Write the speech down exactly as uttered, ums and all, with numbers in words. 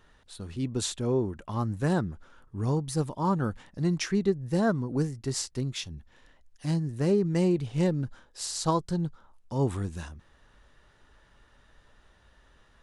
So he bestowed on them robes of honor and entreated them with distinction, and they made him sultan over them.